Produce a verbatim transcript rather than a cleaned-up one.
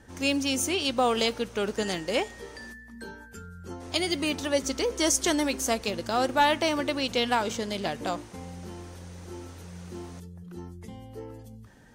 Cream cheese ഈ ബൗളിലേക്ക് ഇട്ട് കൊടുക്കുന്നുണ്ട്. ഇനി ഇത് ബീറ്റർ വെച്ചിട്ട് ജസ്റ്റ് ഒന്ന് മിക്സ് ആക്കി എടുക്കാം. ഒരുപാട് ടൈം ഇട്ട് ബീറ്റ് ചെയ്യേണ്ട ആവശ്യമൊന്നുമില്ല കേട്ടോ.